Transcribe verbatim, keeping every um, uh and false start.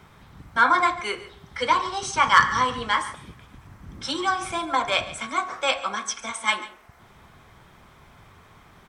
まもなく下り列車が参ります。黄色い線まで下がってお待ちください。